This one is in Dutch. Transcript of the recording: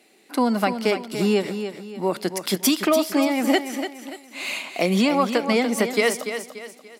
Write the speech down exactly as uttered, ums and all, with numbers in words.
Tonen van, kijk, hier wordt het kritiekloos neergezet. En hier wordt het neergezet juist